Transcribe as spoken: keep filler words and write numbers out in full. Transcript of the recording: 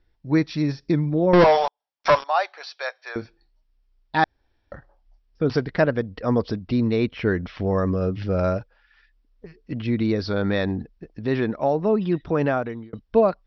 which is immoral from my perspective. So it's a kind of a, almost a denatured form of uh, Judaism and vision. Although you point out in your book